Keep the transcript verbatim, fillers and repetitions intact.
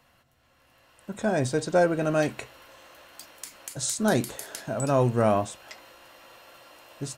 Okay, so today we're going to make a snake out of an old rasp. This